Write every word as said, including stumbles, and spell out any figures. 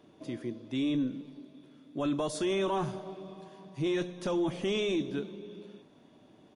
في الدين. والبصيرة هي التوحيد